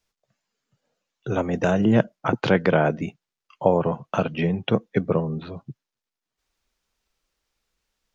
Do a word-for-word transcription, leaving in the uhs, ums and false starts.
La medaglia ha tre gradi: oro, argento e bronzo.